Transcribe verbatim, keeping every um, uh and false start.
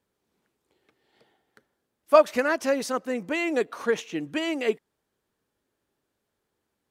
Folks, can I tell you something? Being a Christian, being a